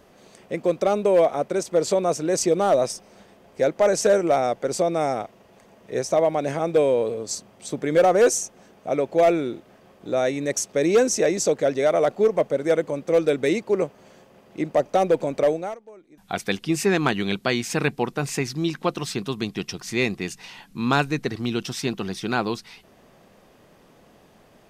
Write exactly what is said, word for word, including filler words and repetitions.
encontrando a tres personas lesionadas, que al parecer la persona estaba manejando su primera vez, a lo cual la inexperiencia hizo que al llegar a la curva perdiera el control del vehículo, impactando contra un árbol. Hasta el quince de mayo en el país se reportan seis mil cuatrocientos veintiocho accidentes, más de tres mil ochocientos lesionados